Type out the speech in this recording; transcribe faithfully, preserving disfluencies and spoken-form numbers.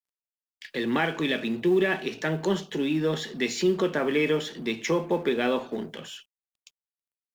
El marco y la pintura están construidos de cinco tableros de chopo pegados juntos.